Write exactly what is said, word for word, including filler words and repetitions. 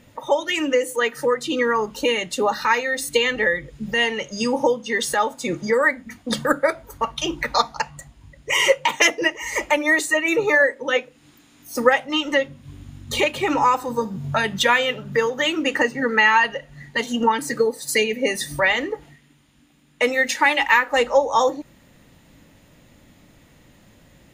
holding this like fourteen year old kid to a higher standard than you hold yourself to. You're a, you're a fucking god. And, and you're sitting here like threatening to kick him off of a, a giant building because you're mad that he wants to go save his friend. And you're trying to act like, oh, all he